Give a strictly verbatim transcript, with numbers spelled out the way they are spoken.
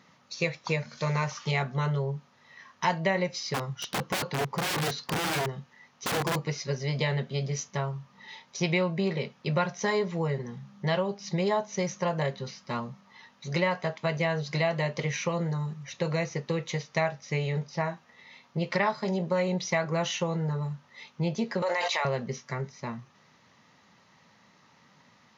всех тех, кто нас не обманул. Отдали все, что потом, кровью скроено, тем глупость возведя на пьедестал. В себе убили и борца, и воина, народ смеяться и страдать устал. Взгляд отводя от взгляда отрешенного, что гасит очи старца и юнца, ни краха не боимся оглашенного, ни дикого начала без конца.